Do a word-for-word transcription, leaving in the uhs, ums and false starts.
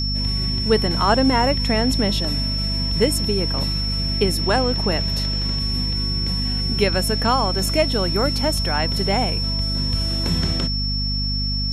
With an automatic transmission, this vehicle is well equipped. Give us a call to schedule your test drive today.